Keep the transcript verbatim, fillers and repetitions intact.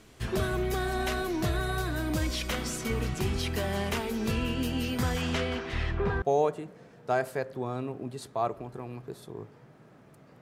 Мама, мамочка, сердечко ранимое. Pode estar efetuando um disparo contra uma pessoa.